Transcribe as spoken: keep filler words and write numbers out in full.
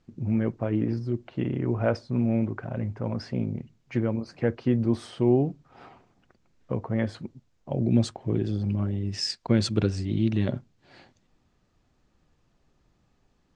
no meu país do que o resto do mundo, cara. Então, assim, digamos que aqui do sul eu conheço algumas coisas, mas conheço Brasília.